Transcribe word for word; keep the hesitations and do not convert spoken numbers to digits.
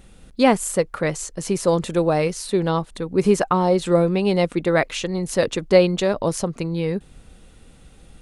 "Yes," said Chris, as he sauntered away soon after, with his eyes roaming in every direction in search of danger or something new.